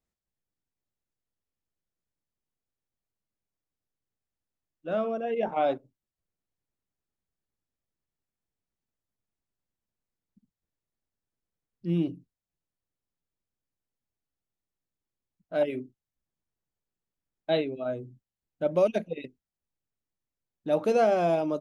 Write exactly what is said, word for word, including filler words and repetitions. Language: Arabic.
لا ولا اي حاجه. امم. ايوه ايوه ايوه. طب بقول لك ايه، لو كده ما